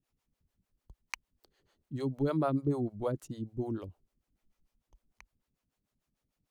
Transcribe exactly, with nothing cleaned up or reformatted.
Yo buya mambe ubuati ibulo.